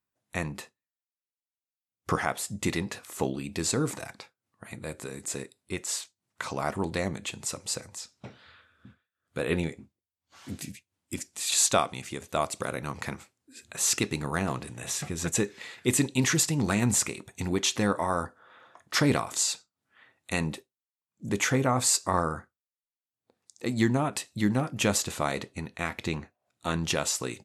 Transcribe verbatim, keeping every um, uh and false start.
and perhaps didn't fully deserve that, right? That it's a, it's collateral damage in some sense. But anyway, if, if stop me if you have thoughts, Brad. I know I'm kind of skipping around in this because it's a, it's an interesting landscape in which there are trade-offs, and the trade-offs are, you're not, you're not justified in acting unjustly